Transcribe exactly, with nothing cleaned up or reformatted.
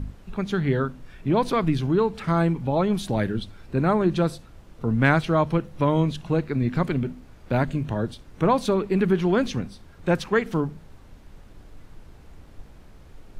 sequencer here. You also have these real-time volume sliders that not only adjust for master output, phones, click, and the accompaniment backing parts, but also individual instruments. That's great for